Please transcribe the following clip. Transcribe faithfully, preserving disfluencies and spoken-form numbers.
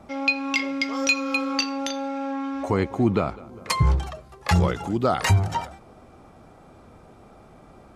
Ko je kuda? Ko je kuda?